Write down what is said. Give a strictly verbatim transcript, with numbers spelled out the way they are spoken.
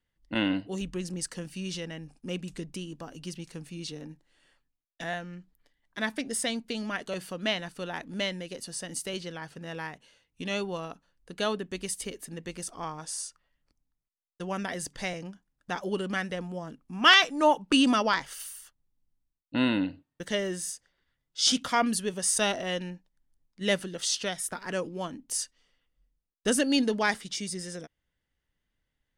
mm. all he brings me is confusion and maybe good deed, but it gives me confusion. Um, and I think the same thing might go for men. I feel like men, they get to a certain stage in life and they're like, you know what, the girl with the biggest tits and the biggest ass, the one that is paying, that all the man them want, might not be my wife. Mm. Because she comes with a certain level of stress that I don't want. Doesn't mean the wife he chooses isn't.